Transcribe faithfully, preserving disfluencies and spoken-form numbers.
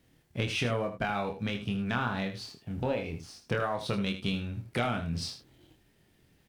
a show about making knives and blades. They're also making guns.